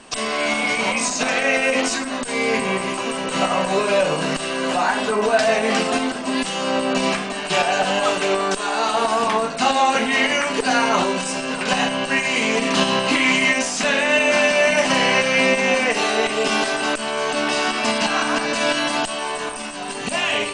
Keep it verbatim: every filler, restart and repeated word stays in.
Say to me, I will find a way. Gather round all you clowns, let me hear you say. Hey!